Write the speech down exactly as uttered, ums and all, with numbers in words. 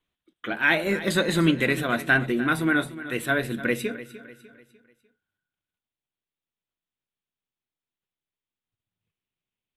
Cla- Ah, e- eso, eso me interesa bastante. ¿Y más o menos te sabes el precio?